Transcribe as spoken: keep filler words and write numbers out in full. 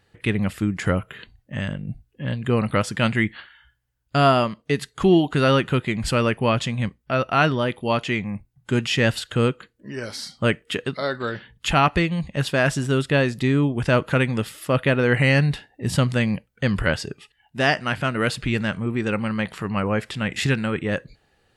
getting a food truck and and going across the country. Um, it's cool because I like cooking, so I like watching him. I, I like watching good chefs cook. Yes, like ch- I agree. Chopping as fast as those guys do without cutting the fuck out of their hand is something impressive. That, and I found a recipe in that movie that I'm going to make for my wife tonight. She doesn't know it yet.